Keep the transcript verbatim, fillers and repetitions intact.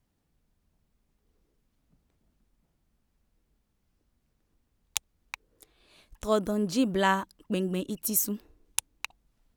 Tɔdɔŋ jibla gbengben itisu.